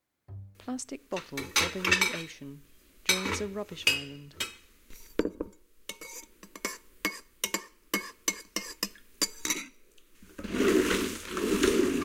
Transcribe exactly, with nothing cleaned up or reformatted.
Plastic bottle bobbing in the ocean joins a rubbish island.